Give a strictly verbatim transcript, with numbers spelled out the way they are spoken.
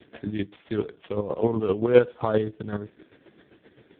to do to it. So all the width, height, and everything.